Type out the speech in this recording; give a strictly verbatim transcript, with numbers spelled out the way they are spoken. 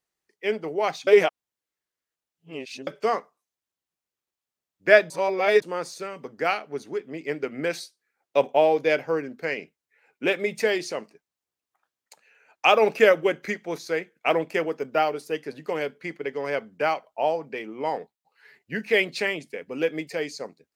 in the wash they have. Thump. That's all lies, my son, but God was with me in the midst of all that hurt and pain. Let me tell you something. I don't care what people say. I don't care what the doubters say, because you're going to have people that are going to have doubt all day long. You can't change that. But let me tell you something.